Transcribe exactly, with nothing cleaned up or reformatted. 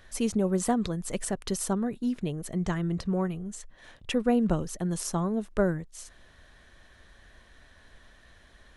sees no resemblance except to summer evenings and diamond mornings, to rainbows and the song of birds.